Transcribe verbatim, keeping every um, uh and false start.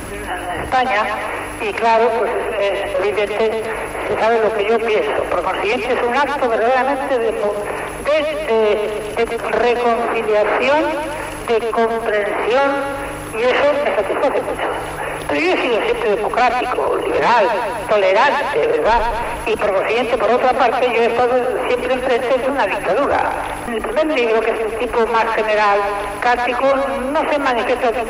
España, y claro, pues es evidente, se sabe lo que yo pienso. Por consiguiente, es un acto verdaderamente de, de, de, de reconciliación, de comprensión, y eso me satisface mucho. Pero yo he sido siempre democrático, liberal, tolerante, ¿verdad? Y por consiguiente, por otra parte, yo he estado siempre enfrente de una dictadura. En el primer libro, que es un tipo más general, práctico, no se manifiesta